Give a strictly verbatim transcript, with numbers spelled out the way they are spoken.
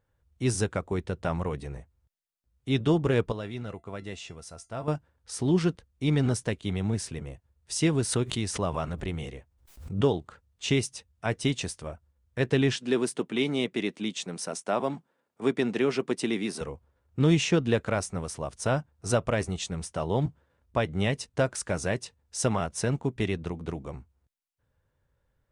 из-за какой-то там родины. И добрая половина руководящего состава служит именно с такими мыслями, все высокие слова на примере. Долг, честь, отечество – это лишь для выступления перед личным составом, выпендрежа по телевизору, но еще для красного словца за праздничным столом поднять, так сказать, самооценку перед друг другом.